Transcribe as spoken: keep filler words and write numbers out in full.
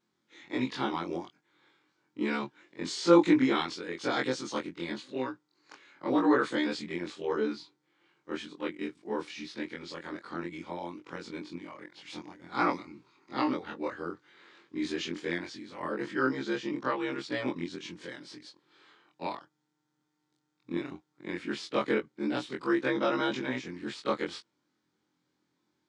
anytime I want, you know, and so can Beyonce. I guess it's like a dance floor. I wonder what her fantasy dance floor is, or she's like, if, or if she's thinking it's like I'm at Carnegie Hall and the president's in the audience or something like that. I don't know. I don't know what her musician fantasies are. And if you're a musician, you probably understand what musician fantasies are. You know, and if you're stuck at it, and that's the great thing about imagination, if you're stuck at